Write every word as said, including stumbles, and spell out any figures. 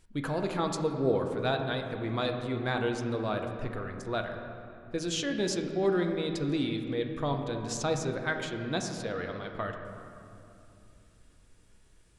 We called a council of war for that night that we might view matters in the light of Pickering's letter. His assuredness in ordering me to leave made prompt and decisive action necessary on my part.